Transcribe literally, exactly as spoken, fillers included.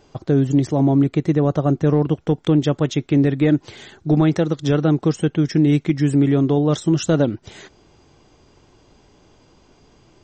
Акта өзүн Ислам мамлекети деп атаган террордук топтон жапа чеккендерге гуманитардык жардам көрсөтүү үчүн эки жүз миллион доллар сунуштады.